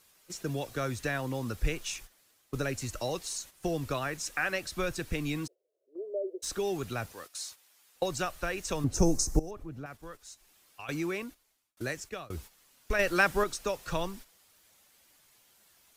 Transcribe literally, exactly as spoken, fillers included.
than what goes down on the pitch. For the latest odds, form guides and expert opinions, you know the score with Ladbrokes. Odds update on TalkSport with Ladbrokes. Are you in? Let's go. Play at ladbrokes dot com.